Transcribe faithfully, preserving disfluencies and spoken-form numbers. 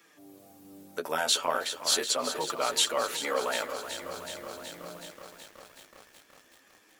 The glass heart sits on the polka dot scarf near a lamp.